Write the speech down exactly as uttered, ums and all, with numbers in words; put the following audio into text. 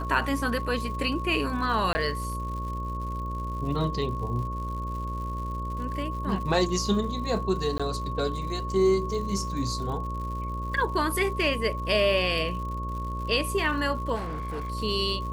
prestar atenção depois de trinta e uma horas? Não tem como. Não tem como. Mas isso não devia poder, né? O hospital devia ter, ter visto isso, não? Não, com certeza. É... Esse é o meu ponto, que